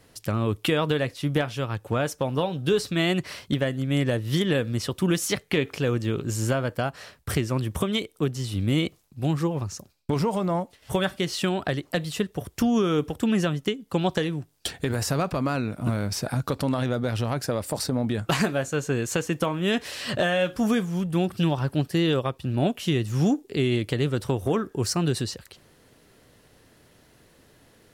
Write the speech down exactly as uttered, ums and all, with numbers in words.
C'est un au cœur de l'actu bergeracoise. Pendant deux semaines, il va animer la ville, mais surtout le cirque Claudio Zavata, présent du premier au dix-huit mai. Bonjour Vincent. Bonjour Ronan. Première question, elle est habituelle pour, tout, euh, pour tous mes invités. Comment allez-vous ? Eh ben ça va pas mal. Euh, ça, quand on arrive à Bergerac, ça va forcément bien. bah ça, c'est, ça c'est tant mieux. Euh, pouvez-vous donc nous raconter euh, rapidement qui êtes-vous et quel est votre rôle au sein de ce cirque ?